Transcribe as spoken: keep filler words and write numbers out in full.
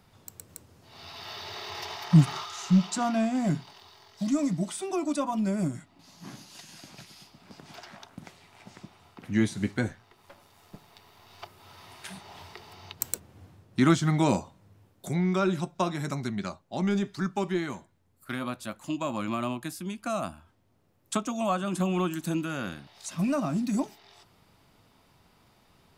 진짜네. 우리 형이 목숨 걸고 잡았네. 유에스비 빼. 이러시는 거 공갈 협박에 해당됩니다. 엄연히 불법이에요. 그래봤자 콩밥 얼마나 먹겠습니까? 저쪽은 와장창 무너질 텐데. 장난 아닌데요?